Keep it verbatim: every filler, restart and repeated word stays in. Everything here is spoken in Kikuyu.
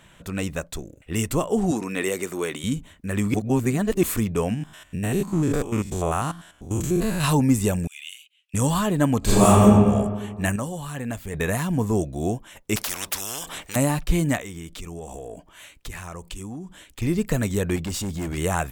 na ithatu. Ritwa Uhuru nĩ rĩa Gĩthweri na riu gũthigana freedom na rĩkuĩra ũritwa haumithia mwĩrĩ nĩho harĩ na mũtĩ wa ũmo na no harĩ na bendera ya mũthũngũ ĩkĩrutwo na ya Kenya ĩgĩkĩrwo ho. Kĩharo kĩu kĩririkanagia andũ aingĩ ciĩgiĩ wĩyathi